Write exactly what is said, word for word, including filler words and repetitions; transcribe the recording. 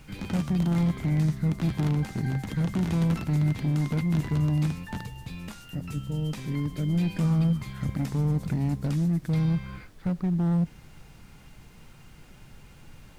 Happy birthday, happy birthday, happy birthday to Danica. Happy birthday, Danica. Happy birthday, Danica. Happy birthday.